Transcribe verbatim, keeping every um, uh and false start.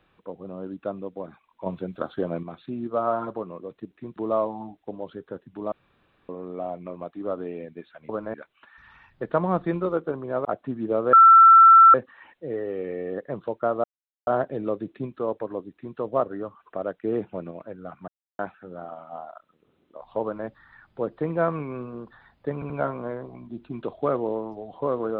pues bueno, evitando pues concentraciones masivas, bueno, lo estoy estipulado como se está estipulando la normativa de, de sanidad. Estamos haciendo determinadas actividades eh, enfocadas en los distintos por los distintos barrios para que, bueno, en las mañanas la, los jóvenes pues tengan tengan eh, distintos juegos, juegos